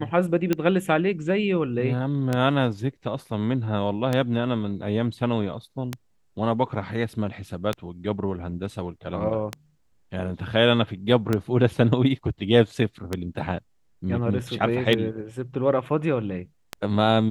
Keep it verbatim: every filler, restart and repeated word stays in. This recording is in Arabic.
المحاسبة دي بتغلس عليك زيي ولا يا ايه؟ عم انا زهقت اصلا منها والله يا ابني، انا من ايام ثانوي اصلا وانا بكره حاجه اسمها الحسابات والجبر والهندسه والكلام ده. اه. يعني تخيل انا في الجبر في اولى ثانوي كنت جايب صفر في الامتحان. يا م- نهار مش اسود، ده عارف احل. ايه؟ سبت الورقة فاضية ولا ايه؟ ما